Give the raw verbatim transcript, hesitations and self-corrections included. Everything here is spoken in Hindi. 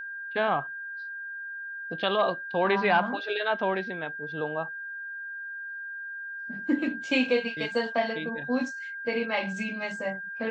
अच्छा, तो चलो थोड़ी हाँ सी आप हाँ। पूछ लेना, थोड़ी सी मैं पूछ लूंगा। ठीक है ठीक है, ठीक। चल पहले ठीक तू है। पूछ। तेरी मैगजीन में से फिर